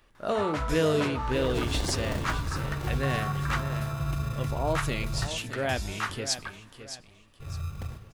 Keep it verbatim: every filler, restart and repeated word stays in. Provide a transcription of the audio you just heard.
Oh, Billy, Billy, she said. And then, of all things, she grabbed me and kissed me.